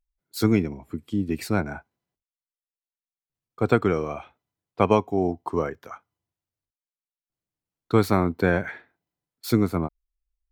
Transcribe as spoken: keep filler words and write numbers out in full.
すぐにでも復帰できそうやな。片倉はタバコをくわえた。トシさんってすぐさま